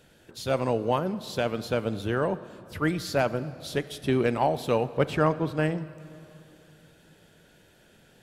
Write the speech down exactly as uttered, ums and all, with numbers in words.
seven oh one, seven seven zero, three seven six two. And also, what's your uncle's name?